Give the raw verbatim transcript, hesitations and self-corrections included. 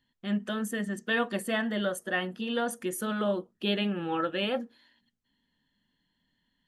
Entonces espero que sean de los tranquilos que solo quieren morder.